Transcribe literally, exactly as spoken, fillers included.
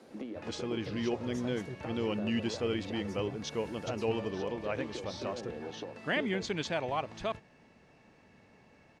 Distilleries reopening now, you know, and new distilleries being built in Scotland and all over the world. I think it's fantastic. Graham Unson has had a lot of tough